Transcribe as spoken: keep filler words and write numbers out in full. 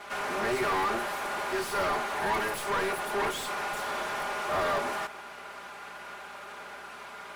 Mayon is uh, on its way, of course. Um,